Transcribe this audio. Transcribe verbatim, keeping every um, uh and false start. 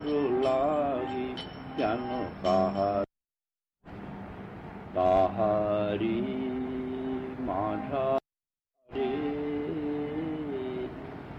লাগি কেন কাহার তাহারি মাঝারে